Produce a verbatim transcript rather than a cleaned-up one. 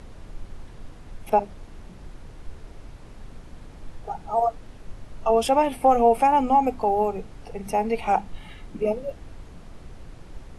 ف هو هو شبه الفار، هو فعلا نوع من القوارض. انت عندك حق. بيعملوا